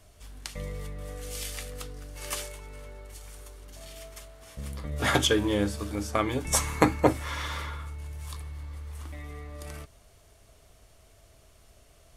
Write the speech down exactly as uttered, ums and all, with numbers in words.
Raczej nie jest to ten samiec.